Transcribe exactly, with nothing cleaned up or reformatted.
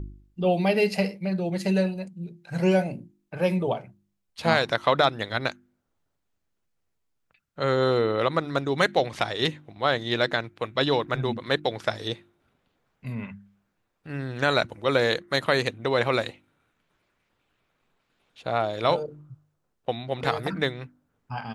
ดูไม่ได้ใช่ไม่ดูไม่ใช่เรื่องเรื่องเร่งด่วนใช่เนาะแต่เขาดันอย่างนั้นอ่ะเออแล้วมันมันดูไม่โปร่งใสผมว่าอย่างนี้แล้วกันผลประโยชน์มันดูแบบอืมไม่โปร่งใสอืมอืมนั่นแหละผมก็เลยไม่ค่อยเห็นด้วยเท่าไหร่ใช่แล้วเออผมผมเออถ้าถามนิดนึงอ่า